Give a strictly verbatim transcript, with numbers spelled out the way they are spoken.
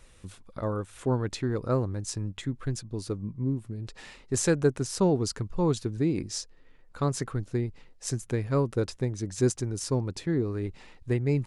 our four material elements and two principles of movement, it said that the soul was composed of these. Consequently, since they held that things exist in the soul materially, they maintained